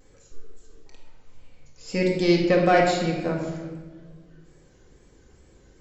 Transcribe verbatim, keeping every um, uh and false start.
сергей табачников.